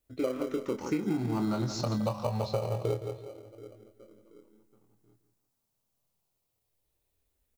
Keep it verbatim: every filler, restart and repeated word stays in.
انت قررت التضخيم ولا لسه بتضخم مثلا كده؟